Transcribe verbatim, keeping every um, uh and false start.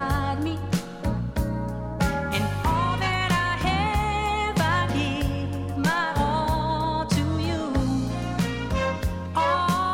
me, and all that I have, I give my all to you. All